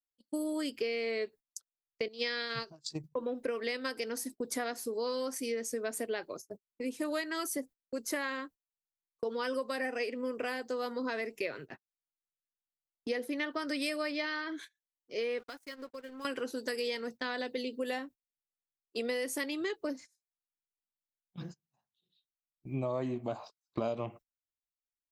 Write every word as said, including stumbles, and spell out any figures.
y que tenía Sí. como un problema que no se escuchaba su voz y de eso iba a ser la cosa. Y dije, bueno, se escucha como algo para reírme un rato, vamos a ver qué onda. Y al final cuando llego allá, eh, paseando por el mall, resulta que ya no estaba la película y me desanimé, pues. No, y bah, claro.